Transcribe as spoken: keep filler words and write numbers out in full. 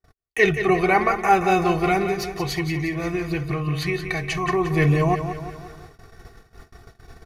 El programa ha dado grandes posibilidades de producir cachorros de león.